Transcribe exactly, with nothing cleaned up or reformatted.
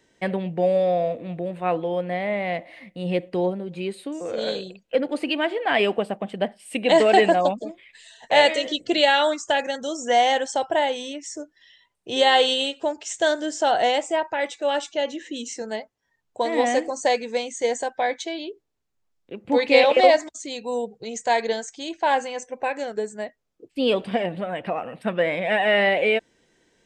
tendo um bom, um bom valor, né, em retorno disso, eh, Sim. eu não consigo imaginar eu com essa quantidade de seguidores, não. É, tem É, que criar um Instagram do zero só pra isso. E aí conquistando só. Essa é a parte que eu acho que é difícil, né? Quando você é, consegue vencer essa parte aí. Porque porque eu eu, mesmo sigo Instagrams que fazem as propagandas, né? sim, eu, é claro, também. É, é,